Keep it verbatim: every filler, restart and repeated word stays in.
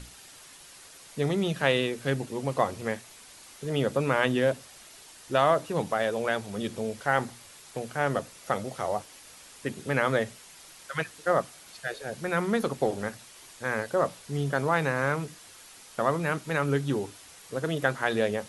ยังไม่มีใครเคยบุกรุกมาก่อนใช่ไหมก็จะมีแบบต้นไม้เยอะแล้วที่ผมไปอะโรงแรมผมมันอยู่ตรงข้ามตรงข้ามแบบฝั่งภูเขาอะติดแม่น้ำเลยแล้วแม่น้ำก็แบบใช่ใช่แม่น้ำไม่สกปรกนะอ่าก็แบบมีการว่ายน้ำแต่ว่าแม่น้ำแม่น้ำลึกอยู่แล้วก็มีการพายเรืออย่างเงี้ย